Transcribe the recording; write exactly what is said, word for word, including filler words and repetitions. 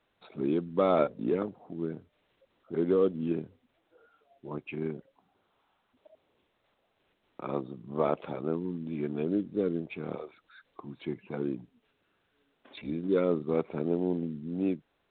یه بعدی هم خوبه، خیلی عالیه. ما که از وطنمون دیگه نمیگذاریم که از کوچکترین چیزی از وطنمون